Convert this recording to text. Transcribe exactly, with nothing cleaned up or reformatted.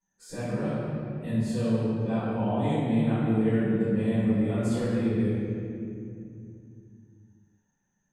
et cetera. And so that volume may not be there, the demand or the uncertainty of the